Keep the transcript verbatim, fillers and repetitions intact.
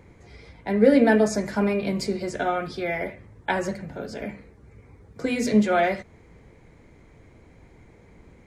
and really Mendelssohn coming into his own here as a composer. Please enjoy.